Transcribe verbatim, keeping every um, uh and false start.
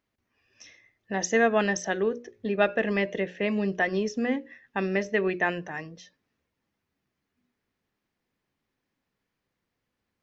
La seva bona salut li va permetre fer muntanyisme amb més de vuitanta anys.